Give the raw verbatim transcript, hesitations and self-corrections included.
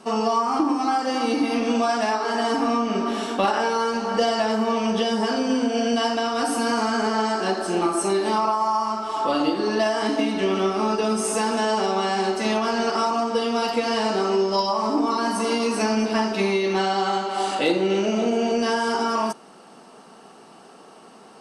الله عليهم ولعنهم وأعد لهم جهنم وساءت مصيرا ولله جنود السماوات والأرض وكان الله عزيزا حكيما. إنا